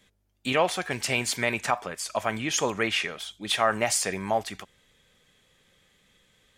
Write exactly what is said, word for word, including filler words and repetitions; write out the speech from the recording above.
It also contains many tuplets of unusual ratios which are nested in multiple.